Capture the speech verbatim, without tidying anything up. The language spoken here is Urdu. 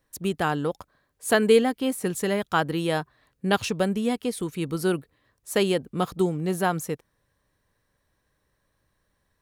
بھی تعلق سندیلہ کے سلسلہ قادریہ نقشبندیہ کے صوفی بزرگ سید مخدوم نظام سے